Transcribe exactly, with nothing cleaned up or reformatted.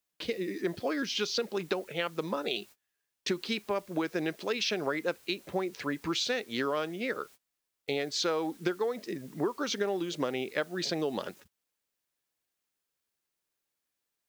employers just simply don't have the money to keep up with an inflation rate of eight point three percent year on year. And so they're going to, workers are going to lose money every single month.